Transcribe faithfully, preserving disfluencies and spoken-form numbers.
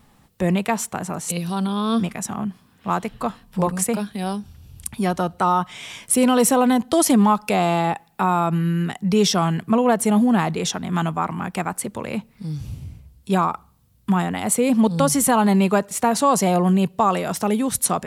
pönikäs tai sellaista. Ihanaa. Mikä se on? Laatikko? Boksi. Joo. Ja tota, siinä oli sellainen tosi makea um, Dijon. Mä luulen, että siinä on hunea Dijonia, mä en ole varma, kevätsipulia. Mm. Ja majoneesi, mutta mm. tosi sellainen, että sitä soosia ei ollut niin paljon, sitä oli just